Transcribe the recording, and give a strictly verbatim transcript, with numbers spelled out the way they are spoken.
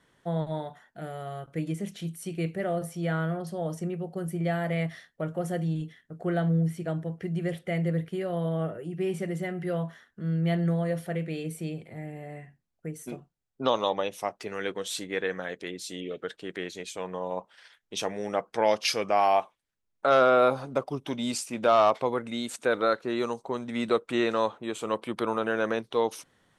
eh, per gli esercizi che però sia, non lo so, se mi può consigliare qualcosa di con la musica un po' più divertente, perché io i pesi, ad esempio, mh, mi annoio a fare i pesi, eh, N- questo. No, no, ma infatti non le consiglierei mai i pesi io, perché i pesi sono, diciamo, un approccio da, eh, da culturisti, da powerlifter che io non condivido appieno. Io sono più per un allenamento